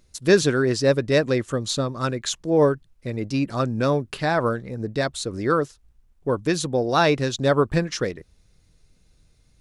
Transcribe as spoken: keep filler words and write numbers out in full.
This visitor is evidently from some unexplored and indeed unknown cavern in the depths of the earth, where visible light has never penetrated.